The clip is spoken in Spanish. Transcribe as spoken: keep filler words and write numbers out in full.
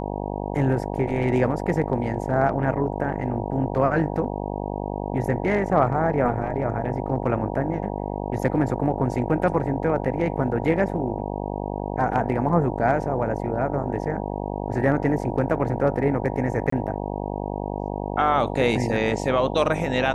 en los que digamos que se comienza una ruta en un punto alto y usted empieza a bajar y a bajar y a bajar así como por la montaña y usted comenzó como con cincuenta por ciento de batería y cuando llega a su, a, a, digamos a su casa o a la ciudad o donde sea, usted ya no tiene cincuenta por ciento de batería, sino que tiene setenta. Ah, ok, se, se va autorregenerando